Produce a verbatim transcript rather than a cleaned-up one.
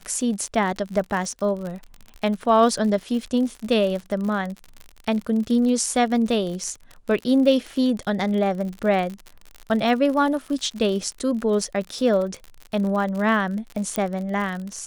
exceeds that of the Passover, and falls on the fifteenth day of the month, and continues seven days, wherein they feed on unleavened bread, on every one of which days two bulls are killed, and one ram, and seven lambs.